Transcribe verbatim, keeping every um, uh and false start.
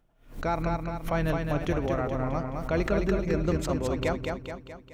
കാരണം ഫൈനൽ മറ്റൊരു പോരാട്ടമാണ്. കളിക്കളത്തിൽ എന്തും സംഭവിക്കാം.